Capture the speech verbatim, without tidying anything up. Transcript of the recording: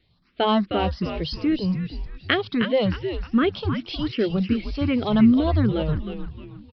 Five boxes per student. After this, my kid's teacher would be sitting on a mother load.